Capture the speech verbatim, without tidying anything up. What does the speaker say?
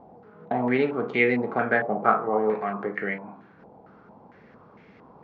I'm waiting for Kaylyn to come back from Park Royal on Pickering